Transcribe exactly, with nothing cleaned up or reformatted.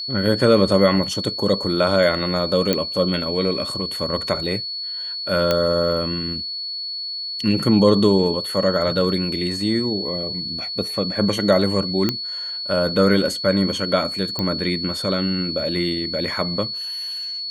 انا كده كده بتابع ماتشات الكوره كلها، يعني انا دوري الابطال من اوله لاخره اتفرجت عليه. أم، ممكن برضو بتفرج على دوري انجليزي وبحب بحب اشجع ليفربول. أه، الدوري الاسباني بشجع اتلتيكو مدريد مثلا، بقالي بقالي حبه.